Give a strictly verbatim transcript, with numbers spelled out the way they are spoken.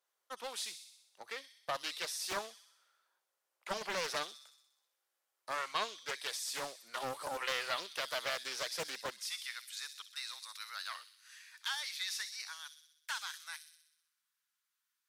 Toi aussi, OK? Par des questions complaisantes, un manque de questions non complaisantes quand tu avais des accès à des politiciens qui refusaient toutes les autres entrevues ailleurs. Hey, j'ai essayé en tabarnak.